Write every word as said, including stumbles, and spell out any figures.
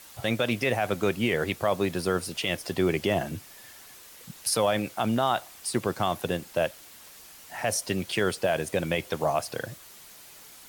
nothing, but he did have a good year. He probably deserves a chance to do it again. So I'm I'm not super confident that Heston Kjerstad is going to make the roster.